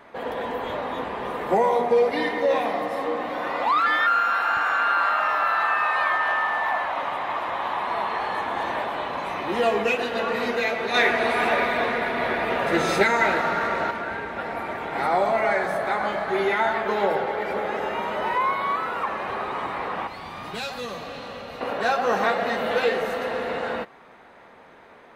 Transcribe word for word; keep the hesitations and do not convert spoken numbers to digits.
Boricuas. We are ready to be that light, to shine. Ahora estamos brillando. Never, never have we faced